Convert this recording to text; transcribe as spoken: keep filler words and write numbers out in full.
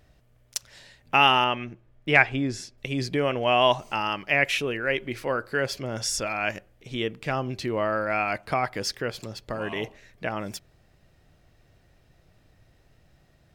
Um, yeah, he's he's doing well. Um, actually, right before Christmas, uh, he had come to our uh, caucus Christmas party wow. down in